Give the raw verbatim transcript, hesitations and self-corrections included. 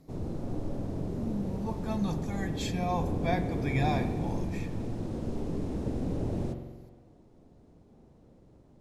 Look on the third shelf, back of the eyewash.